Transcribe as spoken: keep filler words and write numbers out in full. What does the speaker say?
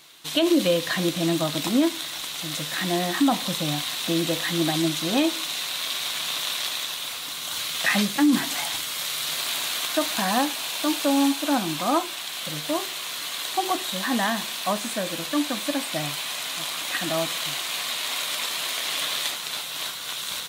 깻잎에 간이 되는 거거든요. 이제 간을 한번 보세요. 네, 이게 간이 맞는지. 간이 딱 맞아요. 쪽파 쫑쫑 썰어놓은 거, 그리고 홍고추 하나 어슷썰기로 쫑쫑 썰었어요. 다 넣어주세요.